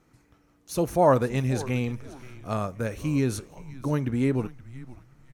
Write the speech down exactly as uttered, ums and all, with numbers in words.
so far that in his game uh, that he is going to be able to